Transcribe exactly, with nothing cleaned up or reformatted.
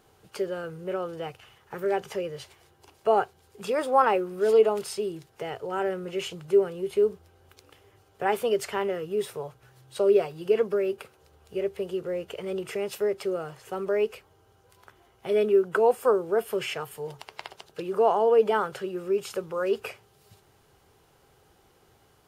to the middle of the deck. I forgot to tell you this. But here's one I really don't see that a lot of magicians do on YouTube. But I think it's kind of useful. So yeah, you get a break, you get a pinky break, and then you transfer it to a thumb break. And then you go for a riffle shuffle. But you go all the way down until you reach the break.